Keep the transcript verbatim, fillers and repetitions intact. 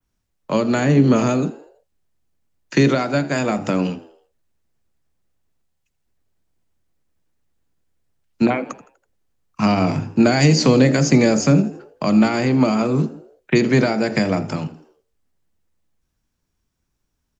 और ना ही महल, फिर राजा कहलाता हूँ। ना, हाँ, ना ही सोने का सिंहासन और ना ही महल, फिर भी राजा कहलाता हूँ।